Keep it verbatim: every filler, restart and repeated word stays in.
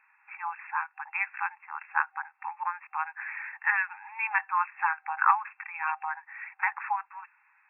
Finnországban, Dél-Franciaországban, Provence-ban, Németországban, Ausztriában megfordult,